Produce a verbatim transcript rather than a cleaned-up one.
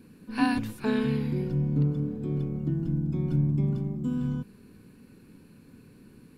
I'd find